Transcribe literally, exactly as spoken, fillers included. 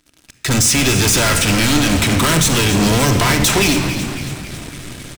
conceded this afternoon and congratulated Moore by tweet.